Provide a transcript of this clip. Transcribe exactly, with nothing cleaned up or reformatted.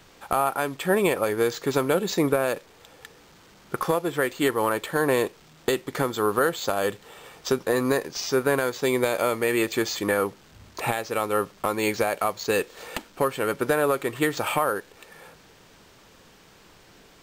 Uh, I'm turning it like this because I'm noticing that the club is right here, but when I turn it, it becomes a reverse side. So and th so then I was thinking that oh, maybe it just, you know, has it on the on the exact opposite portion of it. But then I look and here's a heart.